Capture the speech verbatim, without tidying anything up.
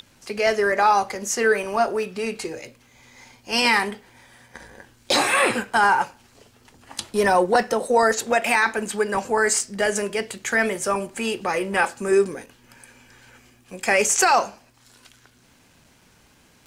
together at all, considering what we do to it. And, uh, you know, what the horse, what happens when the horse doesn't get to trim his own feet by enough movement. Okay, so